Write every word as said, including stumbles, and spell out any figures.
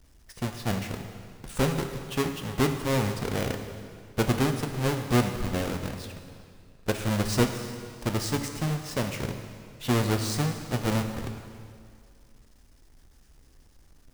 sixteenth century, affirmed that the church did fall into error, but the goods of no good prevail against her. But from the sixth to the sixteenth century, she was a saint of iniquity.